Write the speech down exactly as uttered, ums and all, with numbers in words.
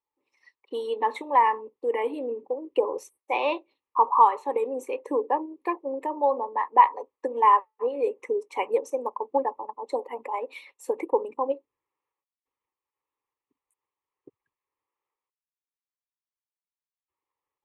Thì nói chung là từ đấy thì mình cũng, kiểu, sẽ học hỏi, sau đấy mình sẽ thử các các các môn mà bạn bạn đã từng làm ấy để thử trải nghiệm xem nó có vui hoặc là nó có trở thành cái sở thích của mình không ấy.